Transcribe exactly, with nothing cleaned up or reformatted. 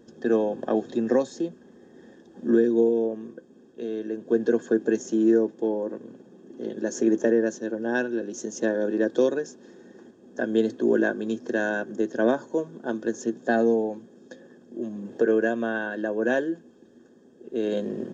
ministro Agustín Rossi. Luego eh, el encuentro fue presidido por eh, la secretaria de la CERNAR, la licenciada Gabriela Torres. También estuvo la ministra de Trabajo. Han presentado un programa laboral en